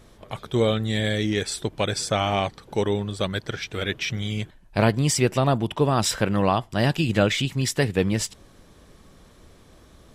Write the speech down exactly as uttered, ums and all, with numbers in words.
Aktuálně je sto padesát korun za metr čtvereční. Radní Světlana Budková shrnula, na jakých dalších místech ve městě